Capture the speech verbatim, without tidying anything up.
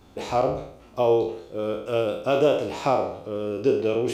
الحرب أو أداة الحرب ضد روسيا